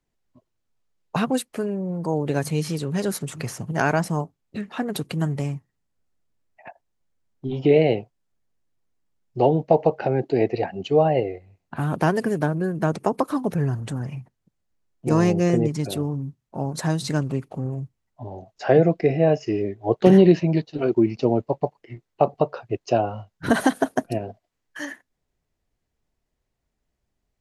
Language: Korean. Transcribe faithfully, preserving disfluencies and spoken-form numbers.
하고 싶은 거 우리가 제시 좀 해줬으면 좋겠어. 그냥 알아서 하면 좋긴 한데. 이게 너무 빡빡하면 또 애들이 안 좋아해. 아, 나는 근데 나는, 나도 빡빡한 거 별로 안 좋아해. 어, 여행은 이제 그니까, 좀, 어, 자유시간도 있고. 어, 자유롭게 해야지. 어떤 일이 생길 줄 알고 일정을 빡빡하게, 빡빡하게 짜. 그냥